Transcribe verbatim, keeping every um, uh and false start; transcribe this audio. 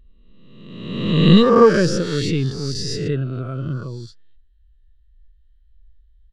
progress that we're seeing towards sustainable development goals.